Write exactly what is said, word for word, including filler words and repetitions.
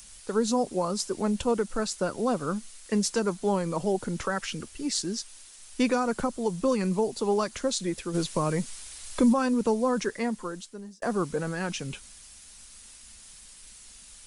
The result was that when Toda pressed that lever, instead of blowing the whole contraption to pieces, he got a couple of billion volts of electricity through his body, combined with a larger amperage than has ever been imagined.